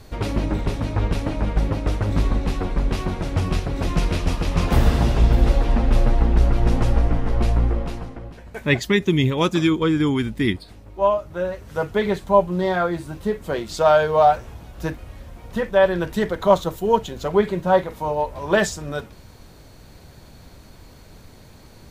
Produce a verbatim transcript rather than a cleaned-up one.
Like, explain to me, what do you what do you do with the teeth? Well, the the biggest problem now is the tip fee. So uh, to tip that in the tip, it costs a fortune. So we can take it for less than the